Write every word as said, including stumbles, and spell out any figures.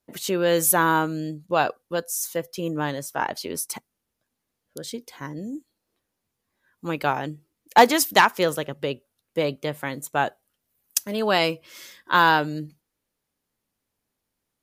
she was, um, what, what's fifteen minus five? She was ten. Was she ten? Oh my God. I just, that feels like a big, big difference. But anyway, um,